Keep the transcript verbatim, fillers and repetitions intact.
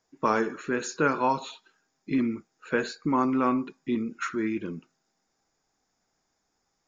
Bei Västerås im Västmanland in Schweden.